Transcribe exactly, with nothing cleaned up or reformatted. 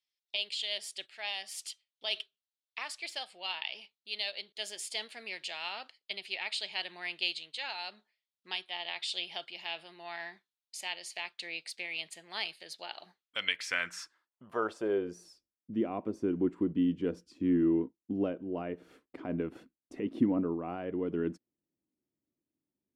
anxious, depressed, like, ask yourself why, you know, and does it stem from your job? And if you actually had a more engaging job, might that actually help you have a more satisfactory experience in life as well? That makes sense. Versus the opposite, which would be just to let life kind of take you on a ride, whether it's